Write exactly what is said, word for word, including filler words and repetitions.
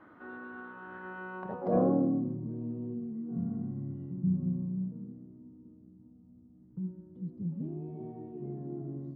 I don't